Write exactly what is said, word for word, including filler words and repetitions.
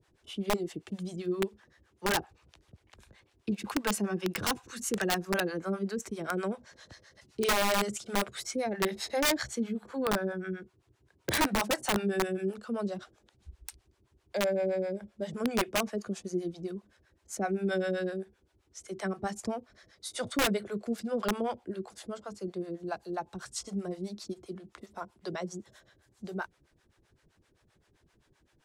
suivez, ne fait plus de vidéos, voilà. Et du coup, bah, ça m'avait grave poussé. Bah, la, voilà, la dernière vidéo, c'était il y a un an. Et euh, ce qui m'a poussé à le faire, c'est du coup... Euh, bah, en fait, ça me... Comment dire euh, bah, je m'ennuyais pas, en fait, quand je faisais des vidéos. Ça me... C'était un passe-temps. Surtout avec le confinement. Vraiment, le confinement, je crois que c'est de la, la partie de ma vie qui était le plus... Enfin, de ma vie. De ma...